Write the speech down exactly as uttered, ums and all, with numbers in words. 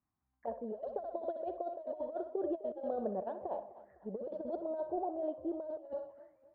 Kasio Satpol P P Kota Bogor Surya Dharma menerangkan, ibu tersebut mengaku memiliki masalah